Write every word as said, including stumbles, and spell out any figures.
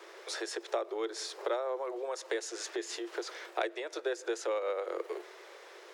os receptadores para algumas peças específicas. Aí dentro desse, dessa